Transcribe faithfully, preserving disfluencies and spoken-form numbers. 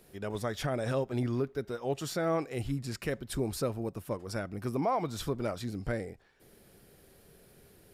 that was like trying to help, and he looked at the ultrasound and he just kept it to himself of what the fuck was happening because the mom was just flipping out. She's in pain.